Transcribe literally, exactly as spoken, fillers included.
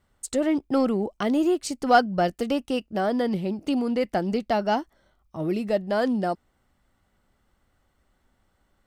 ರೆಸ್ಟೋರೆಂಟ್ನೋರು ಅನಿರೀಕ್ಷಿತ್ವಾಗ್ birthday ಕೇಕ್‌ನ ನನ್ ಹೆಂಡ್ತಿ ಮುಂದೆ ತಂದಿಟ್ಟಾಗ ಅವ್ಳಿಗದ್ನ ನಮ್